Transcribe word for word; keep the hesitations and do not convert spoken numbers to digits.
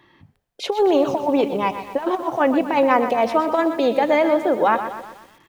ช่วงนี้โควิดไง แล้วพอคนที่ไปงานแกช่วงต้นปีก็จะได้รู้สึกว่า